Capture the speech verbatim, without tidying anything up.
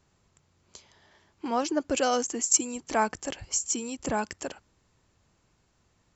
можно пожалуйста синий трактор синий трактор